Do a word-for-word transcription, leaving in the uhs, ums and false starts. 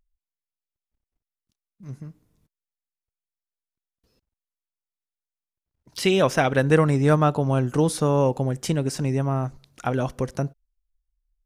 Ujú. Sí, o sea, aprender un idioma como el ruso o como el chino, que son idiomas hablados por tanto.